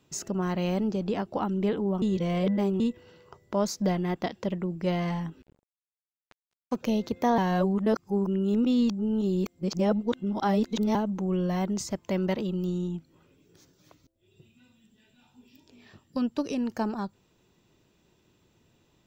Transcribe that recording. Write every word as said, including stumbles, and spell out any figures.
kemarin, jadi aku ambil uang dan nanti pos dana tak terduga. Oke, kita lah udah kungi jabut mau airnya bulan September ini. Untuk income aku